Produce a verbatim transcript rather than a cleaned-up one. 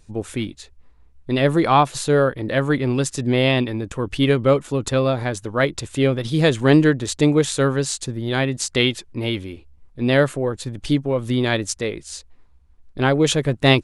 feat. And every officer and every enlisted man in the torpedo boat flotilla has the right to feel that he has rendered distinguished service to the United States Navy, and therefore to the people of the United States. And I wish I could thank